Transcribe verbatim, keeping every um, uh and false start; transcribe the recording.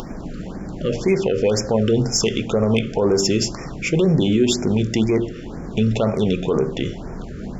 A fifth of respondents said economic policies shouldn't be used to mitigate income inequality.